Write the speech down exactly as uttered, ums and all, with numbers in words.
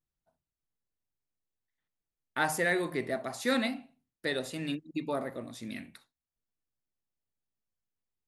Hacer algo que te apasione, pero sin ningún tipo de reconocimiento.